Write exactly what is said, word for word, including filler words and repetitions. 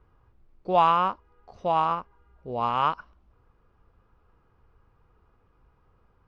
呱夸娃。